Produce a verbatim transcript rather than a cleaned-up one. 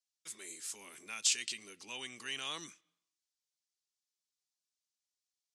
Forgive me for not shaking the glowing green arm.